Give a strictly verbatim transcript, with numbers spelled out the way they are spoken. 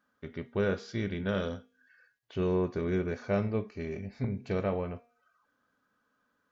que, que pueda decir y nada. Yo te voy a ir dejando que, que ahora, bueno,